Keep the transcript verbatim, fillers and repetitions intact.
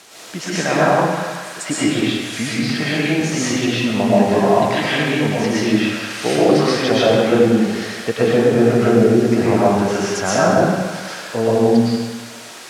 Bis genau, sie ist physisch verschieden, sie ist mathematisch verschieden und sie ist vorgestellt, der Bevölkerung haben das zusammen. Und